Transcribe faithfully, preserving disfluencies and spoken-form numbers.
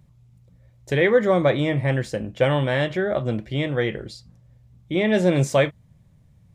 Today we're joined by Ian Henderson, General Manager of the Nepean Raiders. Ian is an insightful